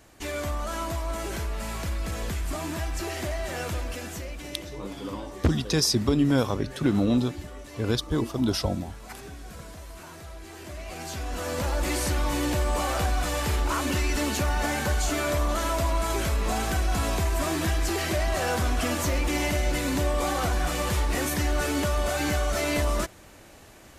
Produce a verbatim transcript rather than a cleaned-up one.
Politesse et bonne humeur avec tout le monde, et respect aux femmes de chambre.